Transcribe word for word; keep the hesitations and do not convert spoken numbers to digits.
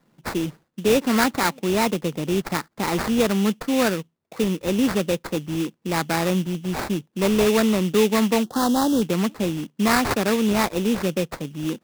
ce da ya kamata a koya daga gare ta. Ta'aziyar mutuwar Queen Elizabeth ta biyu. Labaran B B C. Lallai wannan dogon ban kwana ne da muka yi na sarauniya Elizabeth ta biyu.